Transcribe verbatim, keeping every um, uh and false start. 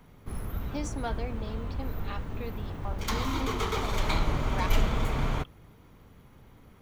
His mother named him after the Armenian poet Raffi.